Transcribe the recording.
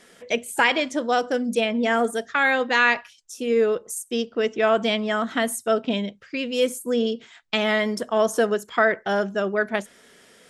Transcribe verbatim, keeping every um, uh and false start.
Excited to welcome Danielle Zaccaro back to speak with you all. Danielle has spoken previously and also was part of the WordPress